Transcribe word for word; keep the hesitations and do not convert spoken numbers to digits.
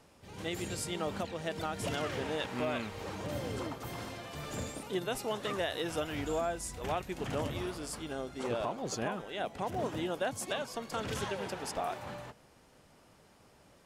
Maybe just, you know, a couple head knocks and that would have been it. But mm. you know, that's one thing that is underutilized. A lot of people don't use is, you know, the, the uh, pummels. The pummel. Yeah. yeah, pummel. You know, that's that sometimes is a different type of stock.